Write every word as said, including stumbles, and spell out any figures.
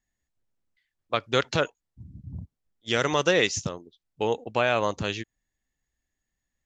Bak dört tar Yarımada ya İstanbul. O, o bayağı avantajlı.